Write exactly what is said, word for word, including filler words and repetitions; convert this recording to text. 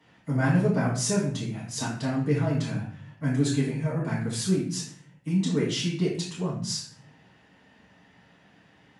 A man of about seventy had sat down behind her and was giving her a bag of sweets, into which she dipped at once.